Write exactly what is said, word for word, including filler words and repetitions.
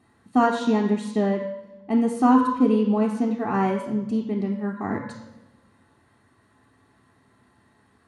thought she understood, and the soft pity moistened her eyes and deepened in her heart.